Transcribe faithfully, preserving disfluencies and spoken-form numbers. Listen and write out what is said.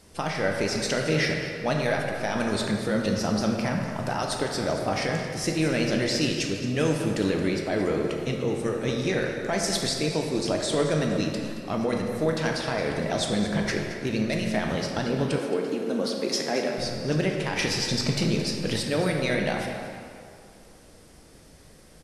Fashir are facing starvation. One year after famine was confirmed in Zamzam camp on the outskirts of El Fashir, the city remains under siege with no food deliveries by road in over a year. Prices for staple foods like sorghum and wheat are more than four times higher than elsewhere in the country, leaving many families unable to afford even the most basic items. Limited cash assistance continues, but is nowhere near enough